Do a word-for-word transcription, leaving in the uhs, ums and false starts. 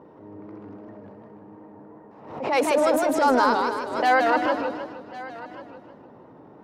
Okay, so once it's done that, there are a couple of